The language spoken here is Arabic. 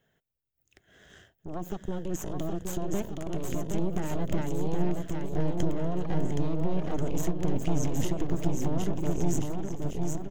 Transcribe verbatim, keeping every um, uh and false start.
وافق مجلس إدارة سوبك الجديد على تعيين طلال الديبي الرئيس التنفيذي لشركة الإصدار